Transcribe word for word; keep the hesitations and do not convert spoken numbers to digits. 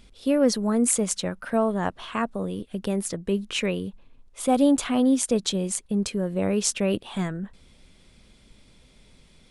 Here was one sister curled up happily against a big tree, setting tiny stitches into a very straight hem.